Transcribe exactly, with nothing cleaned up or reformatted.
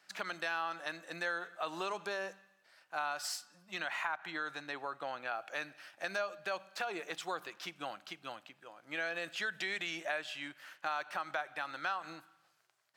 coming down, and, and they're a little bit, uh, you know, happier than they were going up. And and they'll they'll tell you it's worth it. Keep going, keep going, keep going. You know, and it's your duty as you uh, come back down the mountain